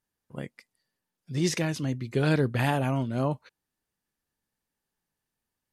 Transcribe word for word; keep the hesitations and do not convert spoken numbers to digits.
Like, these guys might be good or bad, I don't know.